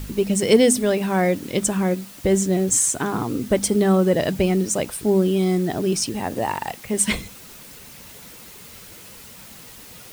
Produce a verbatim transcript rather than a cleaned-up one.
because it is really hard. It's a hard business, um, but to know that a band is like fully in, at least you have that, because